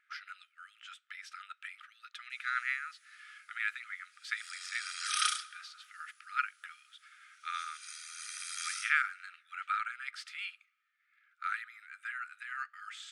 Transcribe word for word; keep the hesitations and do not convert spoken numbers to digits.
promotion in the world just based on the bankroll that TonyCon has. I mean, I think we can safely say that they're the best as far as product goes. Um, but yeah, and then what about N X T? I mean, there there are